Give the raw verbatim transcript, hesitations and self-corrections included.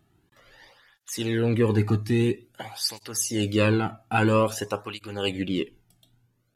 Si les longueurs des côtés sont aussi égales, alors c'est un polygone régulier.